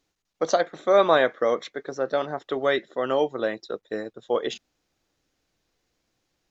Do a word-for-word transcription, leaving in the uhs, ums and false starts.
But I prefer my approach because I don't have to wait for an overlay to appear before issuing.